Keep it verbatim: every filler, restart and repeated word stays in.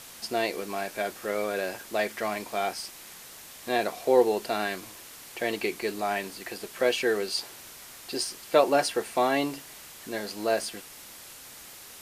last night with my iPad Pro at a life drawing class, and I had a horrible time trying to get good lines because the pressure was just felt less refined and there was less